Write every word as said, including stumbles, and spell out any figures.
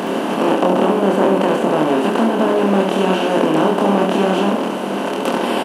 ogromne zainteresowanie wykonywaniem makijaży, nauką makijażu.